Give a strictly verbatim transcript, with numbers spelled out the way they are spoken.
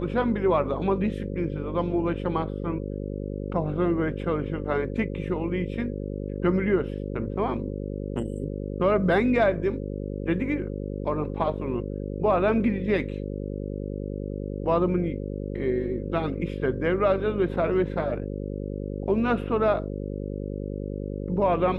Çalışan biri vardı ama disiplinsiz, adamla ulaşamazsın, kafasına göre çalışır, hani tek kişi olduğu için sömürüyor sistemi, tamam mı? Hı hı. Sonra ben geldim, dedi ki oranın patronu, bu adam gidecek, bu adamın e, işte devre alacağız vesaire vesaire. Ondan sonra bu adam